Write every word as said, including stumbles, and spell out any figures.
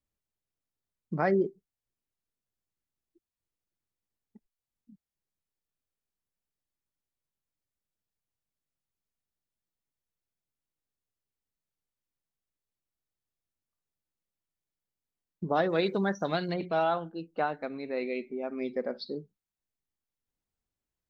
भाई भाई वही तो मैं समझ नहीं पा रहा हूँ कि क्या कमी रह गई थी यार मेरी तरफ से।